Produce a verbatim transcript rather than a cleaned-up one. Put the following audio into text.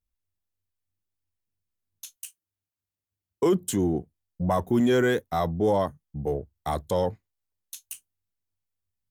Otu gbakwunyere abụọ bụ atọ.